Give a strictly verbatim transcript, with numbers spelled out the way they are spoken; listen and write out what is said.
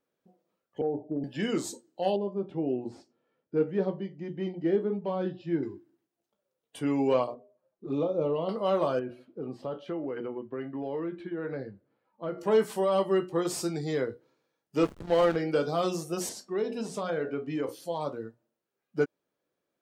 called to use all of the tools that we have been given by you to uh, run our life in such a way that would bring glory to your name. I pray for every person here this morning that has this great desire to be a father,